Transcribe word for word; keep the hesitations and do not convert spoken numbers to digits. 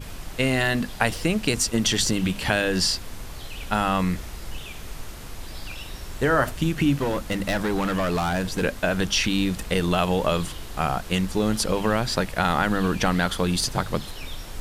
And I think it's interesting because um, there are a few people in every one of our lives that have achieved a level of uh, influence over us. Like uh, I remember John Maxwell used to talk about